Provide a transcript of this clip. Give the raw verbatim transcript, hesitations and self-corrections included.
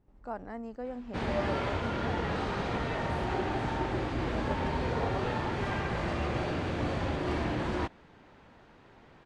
ก่อนหน้านี้ก็ยังเห็น